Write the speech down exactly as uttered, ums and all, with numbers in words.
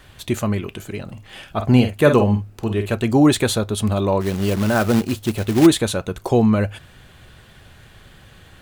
till familjeåterförening. Att neka dem på det kategoriska sättet som den här lagen ger, men även icke-kategoriska sättet kommer